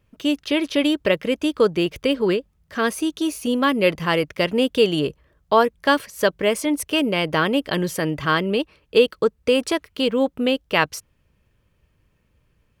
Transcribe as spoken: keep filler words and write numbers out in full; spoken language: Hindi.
की चिड़चिड़ी प्रकृति को देखते हुए खांसी की सीमा निर्धारित करने के लिए और कफ सप्रेसेंट्स के नैदानिक अनुसंधान में एक उत्तेजक के रूप में कैप्स